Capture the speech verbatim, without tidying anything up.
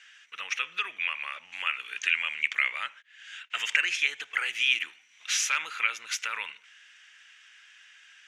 Потому что вдруг мама обманывает или мама не права. А во-вторых, я это проверю с самых разных сторон.